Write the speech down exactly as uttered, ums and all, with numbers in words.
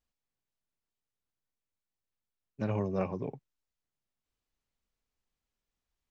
なるほど、なるほど。